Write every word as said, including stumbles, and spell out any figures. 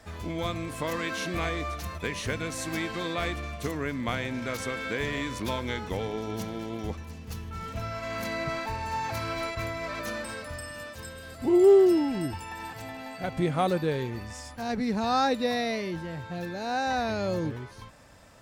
One for each night, they shed a sweet light to remind us of days long ago. Woo! Happy holidays. Happy holidays. Hello. Holidays.